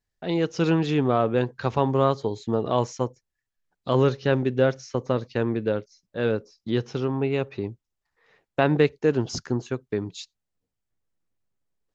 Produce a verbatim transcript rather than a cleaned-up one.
Ben yatırımcıyım abi. Ben kafam rahat olsun. Ben al sat alırken bir dert, satarken bir dert. Evet, yatırımımı yapayım. Ben beklerim. Sıkıntı yok benim için.